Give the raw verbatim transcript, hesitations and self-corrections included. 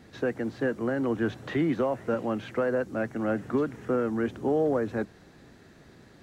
Second set, Lendl just tees off that one straight at McEnroe. Good firm wrist, always had